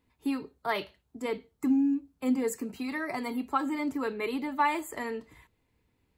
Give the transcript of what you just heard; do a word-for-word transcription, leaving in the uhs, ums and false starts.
he like did into his computer, and then he plugs it into a MIDI device, and